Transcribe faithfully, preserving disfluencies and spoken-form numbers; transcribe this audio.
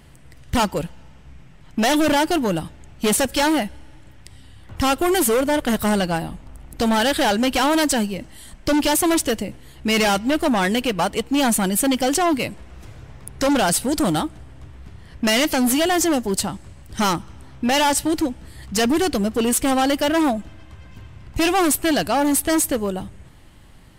ठाकुर, मैं घुर्रा कर बोला, ये सब क्या है? ठाकुर ने जोरदार कहकहा लगाया। तुम्हारे ख्याल में क्या होना चाहिए? तुम क्या समझते थे मेरे आदमी को मारने के बाद इतनी आसानी से निकल जाओगे? तुम राजपूत हो ना? मैंने तंजिया लहजे में पूछा। हाँ, मैं राजपूत हूँ, जब भी तो तुम्हें पुलिस के हवाले कर रहा हूँ। फिर वह हंसने लगा और हंसते हंसते बोला,